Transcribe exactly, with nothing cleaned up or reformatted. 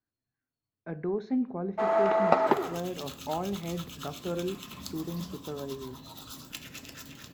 A docent qualification is required of all head doctoral student supervisors.